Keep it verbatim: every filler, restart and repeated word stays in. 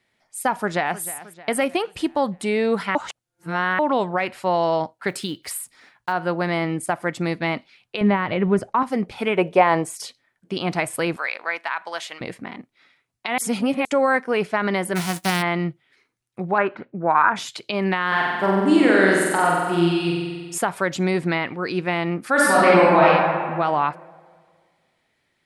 suffragists is I think people do have total rightful critiques of the women's suffrage movement in that it was often pitted against the anti-slavery, right, the abolition movement. And I think historically feminism has been whitewashed in that the leaders of the suffrage movement were even, first of all, they were white, well off.